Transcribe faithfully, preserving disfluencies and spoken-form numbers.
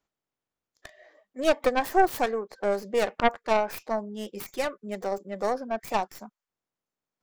Нет, ты нашел салют, э, Сбер, как-то, что мне и с кем не, дол- не должен общаться.